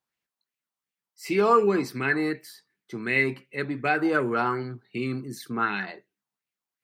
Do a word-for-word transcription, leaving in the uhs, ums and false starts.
She always managed to make everybody around him smile.